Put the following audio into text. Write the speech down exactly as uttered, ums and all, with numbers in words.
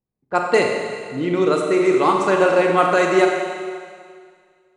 ಕತ್ತೆ, ನೀನು ರಸ್ತೆಲಿ ರಾಂಗ್ ಸೈಡಲ್ಲಿ ರೈಡ್ ಮಾಡ್ತಾ ಇದೀಯ.